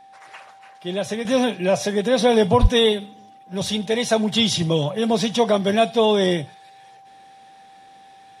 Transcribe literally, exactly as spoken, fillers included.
que la Secretaría, la Secretaría del Deporte nos interesa muchísimo. Hemos hecho campeonato de